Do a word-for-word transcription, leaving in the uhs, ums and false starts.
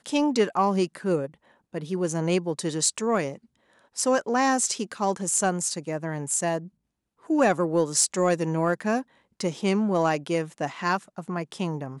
King did all he could, but he was unable to destroy it. So at last he called his sons together and said, "Whoever will destroy the Norka, to him will I give the half of my kingdom."